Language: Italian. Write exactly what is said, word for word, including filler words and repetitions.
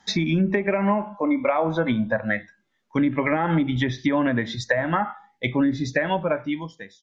si integrano con i browser internet, con i programmi di gestione del sistema e con il sistema operativo stesso.